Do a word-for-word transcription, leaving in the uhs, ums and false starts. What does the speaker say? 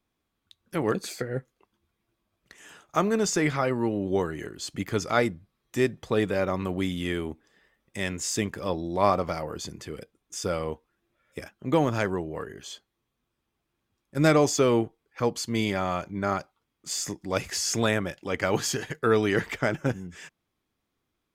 It works. That's fair. I'm going to say Hyrule Warriors because I did play that on the Wii U and sink a lot of hours into it. So, yeah, I'm going with Hyrule Warriors. And that also helps me uh, not sl- like slam it like I was earlier, kind of. Mm.